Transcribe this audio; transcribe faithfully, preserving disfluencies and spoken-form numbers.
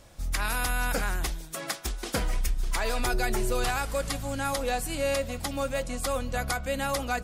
Ah, ayo maganizo yako tifuna uyasiye vikumo vyetisonta kapena unga